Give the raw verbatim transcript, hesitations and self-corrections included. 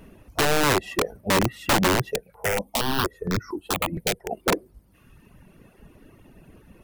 光叶藓为细鳞藓科光叶藓属下的一个种。